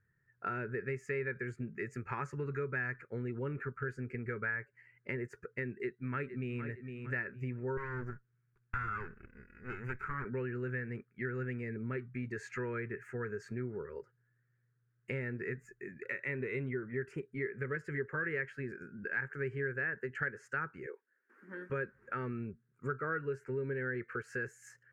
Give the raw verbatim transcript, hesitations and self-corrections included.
Uh, they, they say that there's it's impossible to go back. Only one person can go back, and it's and it might mean, might mean that the world, uh, the current world you're living you're living in, might be destroyed for this new world. And it's and in your your, te- your the rest of your party actually, after they hear that, they try to stop you. Mm-hmm. But um, regardless, the Luminary persists.